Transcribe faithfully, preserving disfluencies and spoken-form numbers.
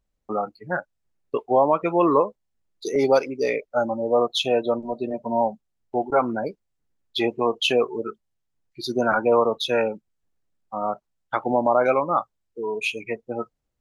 হলো আর কি। হ্যাঁ, তো ও আমাকে বললো যে এইবার ঈদে আহ, মানে এবার হচ্ছে জন্মদিনে কোনো প্রোগ্রাম নাই, যেহেতু হচ্ছে ওর কিছুদিন আগে ওর হচ্ছে আহ ঠাকুমা মারা গেল না। তো সেক্ষেত্রে